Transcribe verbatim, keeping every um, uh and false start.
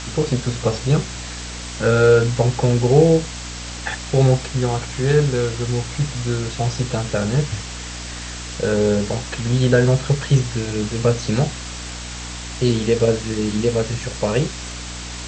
Donc si tout se passe bien. Euh, donc en gros, pour mon client actuel, je m'occupe de son site internet. Euh, donc lui, il a une entreprise de, de bâtiment et il est basé, il est basé sur Paris.